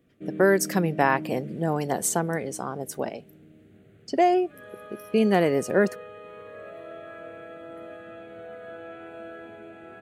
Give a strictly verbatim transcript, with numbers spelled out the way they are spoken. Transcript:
the birds coming back and knowing that summer is on its way. Today, being that it is Earth